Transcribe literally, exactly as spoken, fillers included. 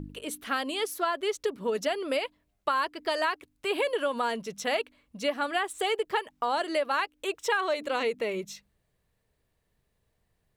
स्थानीय स्वादिष्ट भोजनमे पाककलाक तेहन रोमांच छैक जे हमरा सदिखन आओर लेबाक इच्छा होइत रहैत अछि।